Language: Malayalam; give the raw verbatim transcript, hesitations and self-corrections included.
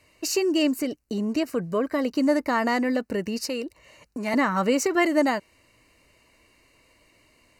ഏഷ്യൻ ഗെയിംസിൽ ഇന്ത്യ ഫുട്ബോൾ കളിക്കുന്നത് കാണാനുള്ള പ്രതീക്ഷയിൽ ഞാൻ ആവേശഭരിതനാണ്.